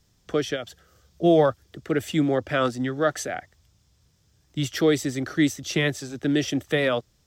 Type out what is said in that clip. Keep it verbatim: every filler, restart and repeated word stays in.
push-ups, or to put a few more pounds in your rucksack. These choices increase the chances that the mission fails